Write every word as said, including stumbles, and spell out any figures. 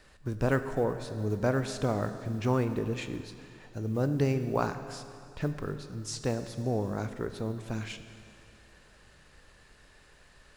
with better course and with a better star conjoined it issues, and the mundane wax tempers and stamps more after its own fashion.